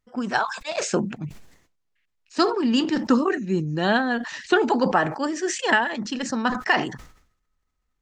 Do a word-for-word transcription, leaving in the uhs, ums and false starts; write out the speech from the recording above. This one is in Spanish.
Cuidado en eso, po. Son muy limpios, todo ordenado. Son un poco parcos, eso sí, ah, en Chile son más cálidos.